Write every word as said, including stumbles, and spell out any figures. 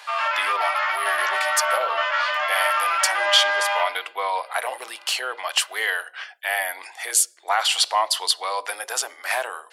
deal on where you're looking to go. And in turn, she responded, well, I don't really care much where. And his last response was, well, then it doesn't matter